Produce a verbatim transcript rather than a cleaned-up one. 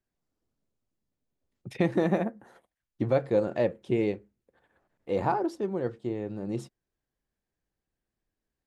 Que bacana. É, porque é raro você ver mulher, porque n- nesse.